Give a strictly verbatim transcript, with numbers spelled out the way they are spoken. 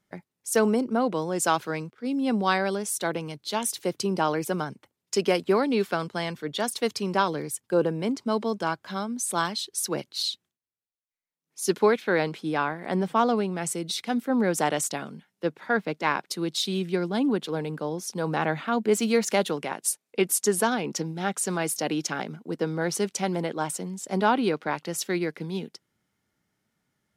So Mint Mobile is offering premium wireless starting at just fifteen dollars a month. To get your new phone plan for just fifteen dollars, go to mintmobile.com slash switch. Support for N P R and the following message come from Rosetta Stone, the perfect app to achieve your language learning goals no matter how busy your schedule gets. It's designed to maximize study time with immersive ten-minute lessons and audio practice for your commute.